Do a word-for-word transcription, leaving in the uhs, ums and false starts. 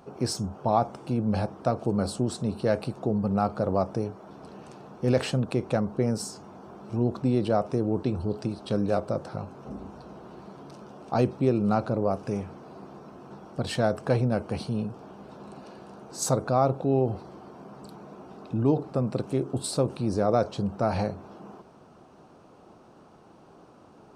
इस बात की महत्ता को महसूस नहीं किया कि कुंभ ना करवाते, इलेक्शन के कैंपेन्स रोक दिए जाते, वोटिंग होती चल जाता था, आईपीएल ना करवाते, पर शायद कहीं ना कहीं सरकार को लोकतंत्र के उत्सव की ज़्यादा चिंता है